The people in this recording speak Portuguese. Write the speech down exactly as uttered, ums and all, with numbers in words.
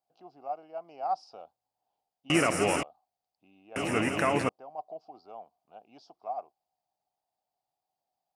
que o Vilar ele ameaça ir a bola. E aquilo ali causa até uma confusão, né? Isso, claro,